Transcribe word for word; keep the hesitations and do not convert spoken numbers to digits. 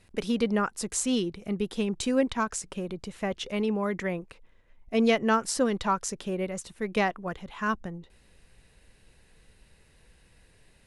But he did not succeed and became too intoxicated to fetch any more drink, and yet not so intoxicated as to forget what had happened.